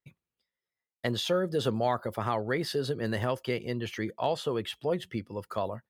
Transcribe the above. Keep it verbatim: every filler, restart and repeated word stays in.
and served as a marker for how racism in the healthcare industry also exploits people of color